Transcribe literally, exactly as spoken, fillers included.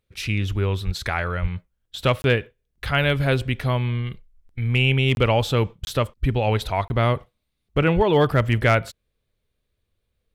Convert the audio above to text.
cheese wheels in Skyrim. Stuff that kind of has become memey, but also stuff people always talk about. But in World of Warcraft, you've got